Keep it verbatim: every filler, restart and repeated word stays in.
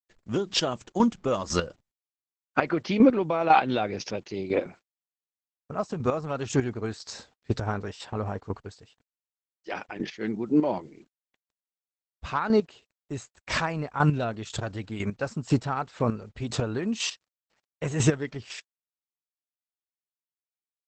Wirtschaft und Börse. Heiko Thieme, globaler Anlagestratege. Und aus dem Börsenradiostudio grüßt Peter Heinrich. Hallo Heiko, grüß dich. Ja, einen schönen guten Morgen. Panik ist keine Anlagestrategie. Das ist ein Zitat von Peter Lynch. Es ist ja wirklich